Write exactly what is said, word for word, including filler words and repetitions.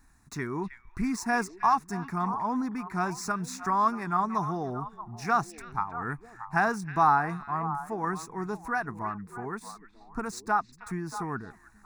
Two, peace has often come only because some strong and on the whole just power has, by armed force or the threat of armed force, put a stop to disorder.